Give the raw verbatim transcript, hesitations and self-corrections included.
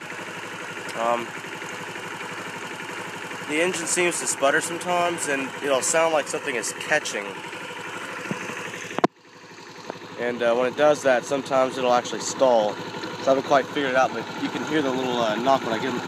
Um, the engine seems to sputter sometimes, and it'll sound like something is catching. And uh, when it does that, sometimes it'll actually stall. So I haven't quite figured it out, but you can hear the little uh, knock when I give them.